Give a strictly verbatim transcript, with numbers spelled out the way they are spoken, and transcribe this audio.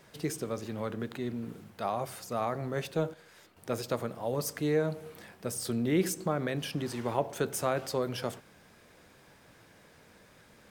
Das Wichtigste, was ich Ihnen heute mitgeben darf, sagen möchte, dass ich davon ausgehe, dass zunächst mal Menschen, die sich überhaupt für Zeitzeugenschaft